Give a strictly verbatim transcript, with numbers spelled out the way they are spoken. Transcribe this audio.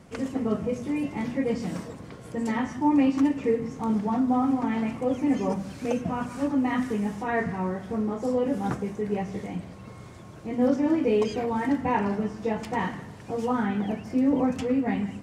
in both history and tradition. The mass formation of troops on one long line at close interval made possible the massing of firepower from muzzle-loaded muskets of yesterday. In those early days, the line of battle was just that, a line of two or three ranks